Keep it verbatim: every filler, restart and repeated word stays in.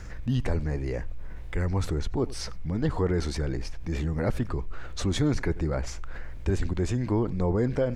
Digital Media. Creamos tus spots, manejo de redes sociales, diseño gráfico, soluciones creativas. tres cinco cinco, noventa